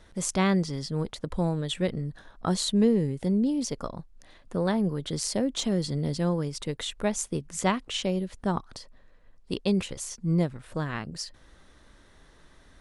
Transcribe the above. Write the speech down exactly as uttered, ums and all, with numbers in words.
The stanzas in which the poem is written are smooth and musical. The language is so chosen as always to express the exact shade of thought. The interest never flags.